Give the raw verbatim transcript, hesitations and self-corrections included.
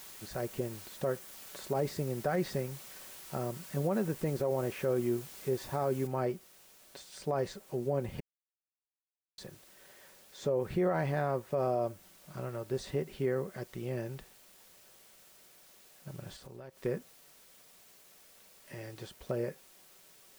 is I can start slicing and dicing. Um, and one of the things I want to show you is how you might slice a one hit. So here I have, uh, I don't know, this hit here at the end. I'm going to select it and just play it